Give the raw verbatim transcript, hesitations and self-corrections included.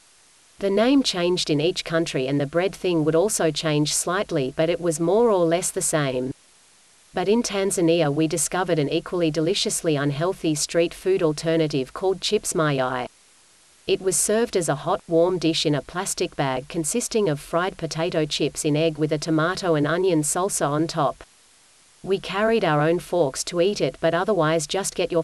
The name changed in each country and the bread thing would also change slightly, but it was more or less the same. But in Tanzania we discovered an equally deliciously unhealthy street food alternative called chips mayai. It was served as a hot, warm dish in a plastic bag consisting of fried potato chips in egg with a tomato and onion salsa on top. We carried our own forks to eat it, but otherwise just get your